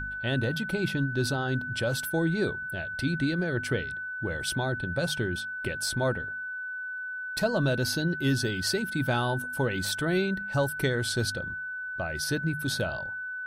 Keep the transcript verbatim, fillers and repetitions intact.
and education designed just for you at T D Ameritrade, where smart investors get smarter. Telemedicine is a safety valve for a strained healthcare system by Sidney Fussell.